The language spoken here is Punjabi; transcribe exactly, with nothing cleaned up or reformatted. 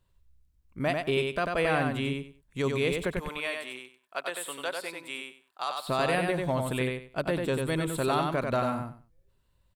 ਮੈਂ ਏਕਤਾ ਭਯਾਨ ਜੀ, ਯੋਗੇਸ਼ ਕਠੁਨਿਆ ਜੀ ਅਤੇ ਸੁੰਦਰ ਸਿੰਘ ਜੀ, ਆਪ ਸਾਰਿਆਂ ਦੇ ਹੌਸਲੇ ਅਤੇ ਜਜ਼ਬੇ ਨੂੰ ਸਲਾਮ ਕਰਦਾ ਹਾਂ।